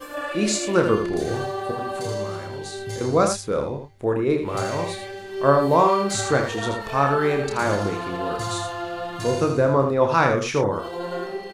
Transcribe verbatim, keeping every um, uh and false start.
East Liverpool, forty-four miles, and Westville, forty-eight miles, are long stretches of pottery and tile-making works, both of them on the Ohio shore.